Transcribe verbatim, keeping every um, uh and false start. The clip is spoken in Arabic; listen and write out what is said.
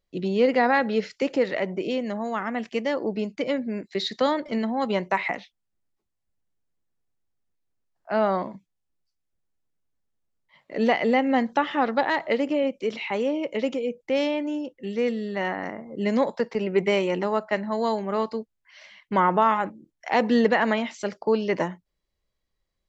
بيرجع بقى بيفتكر قد ايه ان هو عمل كده، وبينتقم في الشيطان ان هو بينتحر. اه. لا، لما انتحر بقى رجعت الحياة، رجعت تاني لل... لنقطة البداية، اللي هو كان هو ومراته مع بعض قبل بقى ما يحصل كل ده.